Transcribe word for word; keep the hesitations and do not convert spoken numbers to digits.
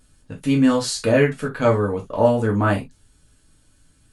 The females scattered for cover with all their might.